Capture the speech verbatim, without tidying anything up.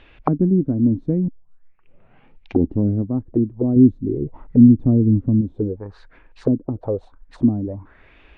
I believe I may say. But I have acted wisely in retiring from the service, said Athos, smiling.